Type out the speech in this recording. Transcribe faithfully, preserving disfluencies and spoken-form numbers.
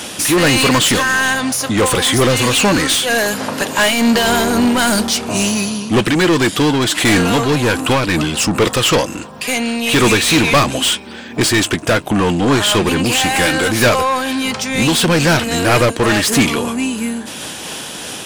dio la información y ofreció las razones. Lo primero de todo es que no voy a actuar en el Supertazón. Quiero decir, vamos, ese espectáculo no es sobre música en realidad. No sé bailar ni nada por el estilo.